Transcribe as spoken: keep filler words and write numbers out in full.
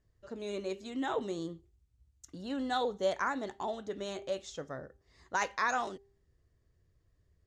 community, if you know me, you know that I'm an on-demand extrovert. Like, I don't